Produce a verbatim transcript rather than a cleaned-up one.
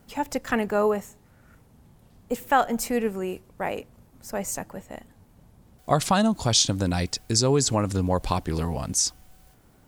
you have to kind of go with, it felt intuitively right, so I stuck with it. Our final question of the night is always one of the more popular ones.